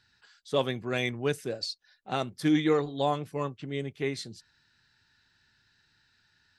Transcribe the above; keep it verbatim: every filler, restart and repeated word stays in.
solving brain with this, um, to your long form communications.